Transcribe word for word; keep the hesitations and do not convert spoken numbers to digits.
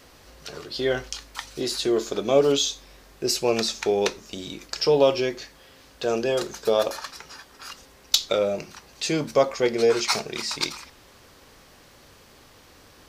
over here. These two are for the motors. This one's for the control logic. Down there we've got um, two buck regulators. You can't really see